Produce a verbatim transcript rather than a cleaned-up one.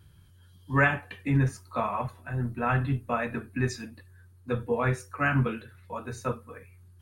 Wrapped in a scarf and blinded by the blizzard, the boy scrambled for the subway.